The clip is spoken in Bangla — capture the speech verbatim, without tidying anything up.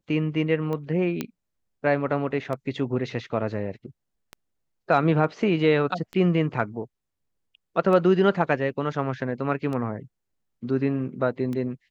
তিন দিনের মধ্যেই প্রায় মোটামুটি সবকিছু ঘুরে শেষ করা যায় আর কি। তো আমি ভাবছি যে হচ্ছে তিন দিন থাকবো, অথবা দুই দিনও থাকা যায়, কোনো সমস্যা নেই। তোমার কি মনে হয়, দুই দিন বা তিন দিন